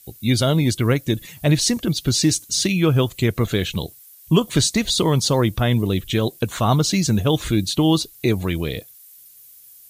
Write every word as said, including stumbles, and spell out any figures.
Use only as directed, and if symptoms persist, see your healthcare professional. Look for Stiff Sore and Sorry Pain Relief Gel at pharmacies and health food stores everywhere.